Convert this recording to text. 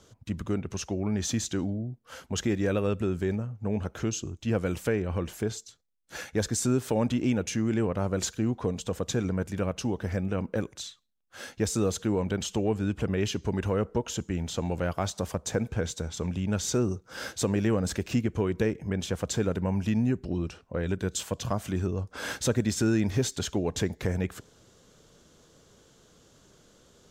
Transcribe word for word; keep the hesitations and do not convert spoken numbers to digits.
De begyndte på skolen i sidste uge. Måske er de allerede blevet venner. Nogen har kysset. De har valgt fag og holdt fest. Jeg skal sidde foran de enogtyve elever, der har valgt skrivekunst og fortælle dem, at litteratur kan handle om alt. Jeg sidder og skriver om den store hvide plamage på mit højre bukseben, som må være rester fra tandpasta, som ligner sæd, som eleverne skal kigge på i dag, mens jeg fortæller dem om linjebruddet og alle dets fortræffeligheder. Så kan de sidde i en hestesko og tænke, kan han ikke...